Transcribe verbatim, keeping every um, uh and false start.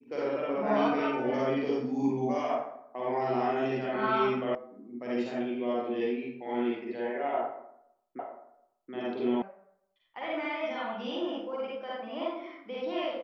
करता बताएँगे होगा भी तो दूर होगा, अब वहाँ लाने-ले-जाने की ब परेशानी की बात हो जाएगी, कौन लेके जाएगा? मैं तो नो। अरे मैं ले जाऊँगी, कोई दिक्कत नहीं है। देखिए